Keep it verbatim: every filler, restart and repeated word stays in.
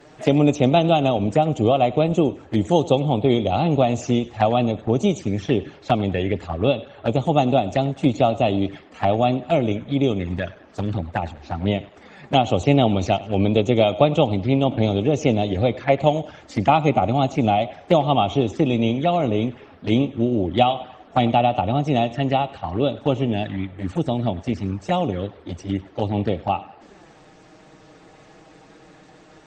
节目的前半段呢，我们将主要来关注吕副总统对于两岸关系、台湾的国际情势上面的一个讨论，而在后半段将聚焦在于台湾二零一六年的总统大选上面。那首先呢，我们想我们的这个观众和听众朋友的热线呢也会开通，请大家可以打电话进来，电话号码是四零零幺二零零五五幺，欢迎大家打电话进来参加讨论，或是呢与吕副总统进行交流以及沟通对话。